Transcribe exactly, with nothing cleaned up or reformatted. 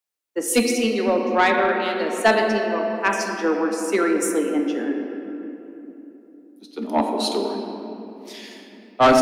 The sixteen-year-old driver and a seventeen-year-old passenger were seriously injured. Just an awful story. Uh,